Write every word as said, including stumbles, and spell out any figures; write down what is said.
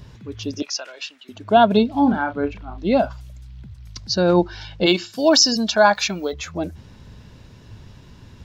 which is the acceleration due to gravity on average around the Earth. So a force is interaction which, when